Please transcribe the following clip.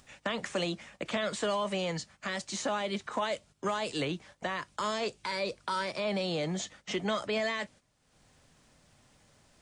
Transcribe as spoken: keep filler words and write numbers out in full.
Thankfully, the Council of Ians has decided quite rightly that I A I N Ians should not be allowed